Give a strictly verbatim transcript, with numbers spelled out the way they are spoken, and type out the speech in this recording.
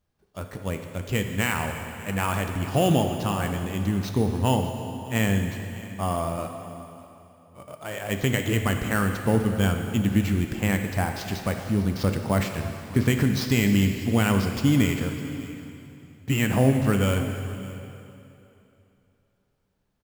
a, like a kid now, and now I had to be home all the time and, and doing school from home. And uh, I, I think I gave my parents, both of them, individually panic attacks just by fielding such a question, because they couldn't stand me when I was a teenager being home for the